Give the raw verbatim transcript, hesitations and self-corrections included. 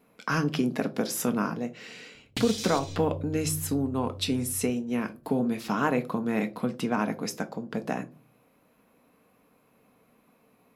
anche interpersonale. Purtroppo nessuno ci insegna come fare, come coltivare questa competenza.